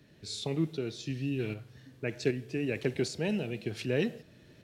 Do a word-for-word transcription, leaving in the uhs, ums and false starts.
Sans doute suivi l'actualité il y a quelques semaines avec Philae.